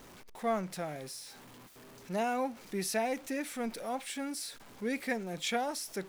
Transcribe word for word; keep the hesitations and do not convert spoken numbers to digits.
quantize. Now, beside different options, we can adjust the